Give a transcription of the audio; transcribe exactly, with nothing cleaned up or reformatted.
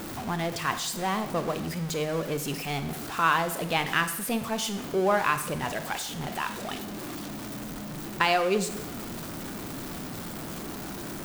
want to attach to that, but what you can do is you can pause, again, ask the same question or ask another question at that point. I always